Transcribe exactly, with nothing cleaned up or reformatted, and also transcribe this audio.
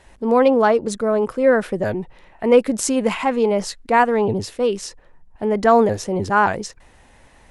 The morning light was growing clearer for them, and they could see the heaviness gathering in his face and the dullness in his eyes.